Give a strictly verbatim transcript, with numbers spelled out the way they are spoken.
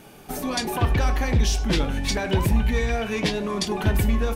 Du einfach gar kein Gespür. Ich werde Siege erringen und du kannst wieder